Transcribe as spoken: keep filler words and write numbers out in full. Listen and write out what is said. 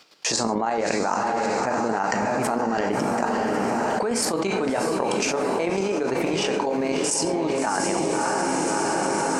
ci sono mai arrivati, perdonatemi, mi fanno male le dita. Questo tipo di approccio Emily lo definisce come simultaneo.